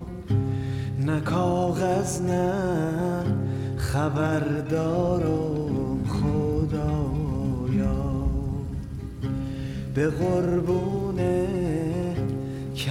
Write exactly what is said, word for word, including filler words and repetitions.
نه کاغذ نه خبردارم خدایا به قربونه